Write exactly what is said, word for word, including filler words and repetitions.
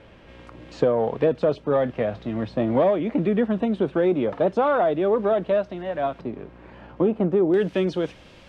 So that's us broadcasting. We're saying, well, you can do different things with radio. That's our idea. We're broadcasting that out to you. We can do weird things with